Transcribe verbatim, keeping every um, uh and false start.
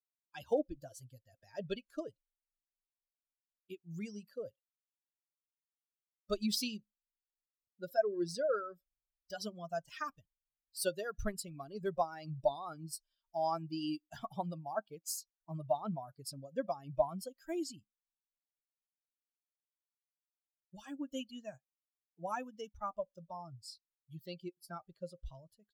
I hope it doesn't get that bad, but it could. It really could. But you see, the Federal Reserve doesn't want that to happen. So they're printing money, they're buying bonds on the on the markets, on the bond markets and what they're buying bonds like crazy. Why would they do that? Why would they prop up the bonds? You think it's not because of politics?